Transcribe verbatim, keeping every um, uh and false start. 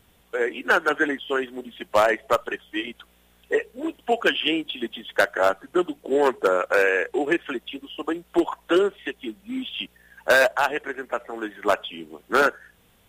é, e na, nas eleições municipais para prefeito, é, muito pouca gente, Letícia Cacá, se dando conta é, ou refletindo sobre a importância que existe é, a representação legislativa, né?